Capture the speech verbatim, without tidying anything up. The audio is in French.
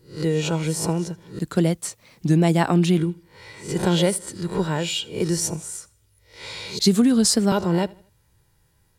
de George Sand, de Colette, de Maya Angelou. C'est un geste de courage et de sens. J'ai voulu recevoir dans la